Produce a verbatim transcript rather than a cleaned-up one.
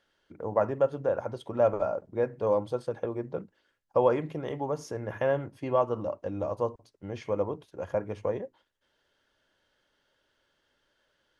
وبعدين بقى بتبدأ الأحداث كلها بقى. بجد هو مسلسل حلو جدا. هو يمكن عيبه بس إن أحيانا في بعض الل- اللقطات مش ولا بد تبقى خارجة شوية.